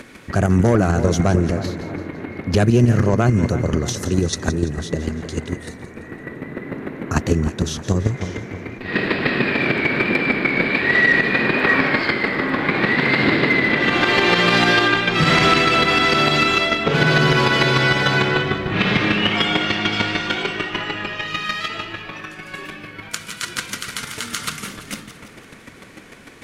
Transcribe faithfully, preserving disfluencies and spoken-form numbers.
Carambola a dos bandas, ya viene rodando por los fríos caminos de la inquietud. Atentos todos.